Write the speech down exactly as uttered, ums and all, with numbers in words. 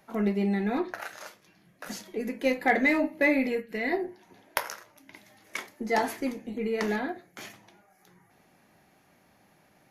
ಹಾಕೊಂಡಿದ್ದೀನಿ ನಾನು. ಇದಕ್ಕೆ ಕಡಿಮೆ ಉಪ್ಪೇ ಹಿಡಿಯುತ್ತೆ, ಜಾಸ್ತಿ ಹಿಡಿಯಲ್ಲ.